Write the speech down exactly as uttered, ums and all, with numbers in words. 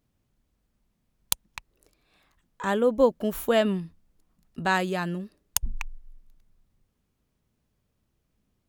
Alobokun-fuem bayanu.